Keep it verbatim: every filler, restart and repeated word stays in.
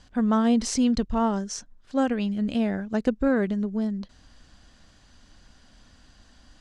Her mind seemed to pause, fluttering in air like a bird in the wind.